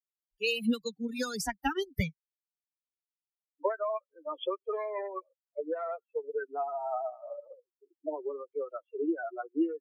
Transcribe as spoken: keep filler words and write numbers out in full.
¿Qué es lo que ocurrió exactamente? Bueno, nosotros allá sobre la, no me acuerdo qué hora sería, a las diez